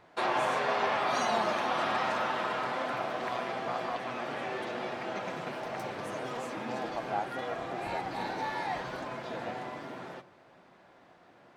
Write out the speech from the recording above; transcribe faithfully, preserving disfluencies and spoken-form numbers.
ความรัก